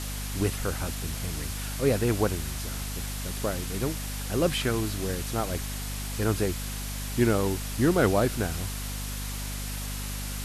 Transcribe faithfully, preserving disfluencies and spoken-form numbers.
with her husband Henry. Oh yeah, they have weddings. Uh, that's right. They don't. I love shows where it's not like they don't say, you know, you're my wife now.